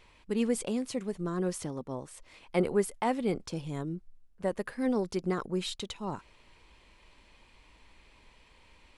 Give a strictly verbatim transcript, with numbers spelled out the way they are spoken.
but he was answered with monosyllables, and it was evident to him that the colonel did not wish to talk.